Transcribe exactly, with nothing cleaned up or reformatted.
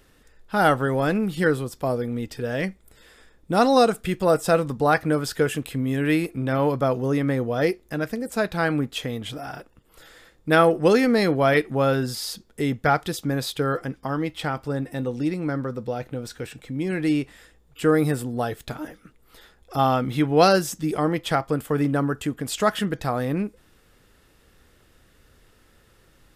Hi everyone, here's what's bothering me today. Not a lot of people outside of the Black Nova Scotian community know about William A. White, and I think it's high time we change that. Now, William A. White was a Baptist minister, an army chaplain, and a leading member of the Black Nova Scotian community during his lifetime. Um, he was the army chaplain for the number two Construction Battalion.